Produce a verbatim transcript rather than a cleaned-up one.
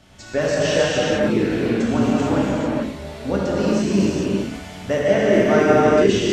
Best Chef of the Year in twenty twenty. What do these mean? That every bite of the dish